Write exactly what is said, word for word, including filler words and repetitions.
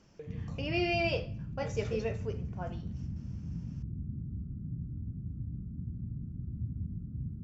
wait wait wait wait what's your favourite food in poly